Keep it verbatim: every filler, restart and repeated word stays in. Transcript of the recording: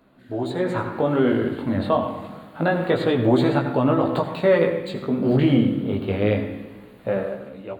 모세 사건을 통해서 하나님께서 이 모세 사건을 어떻게 지금 우리에게